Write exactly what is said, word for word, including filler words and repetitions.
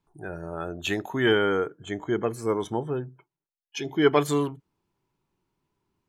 Dziękuję, dziękuję bardzo za rozmowę. Dziękuję bardzo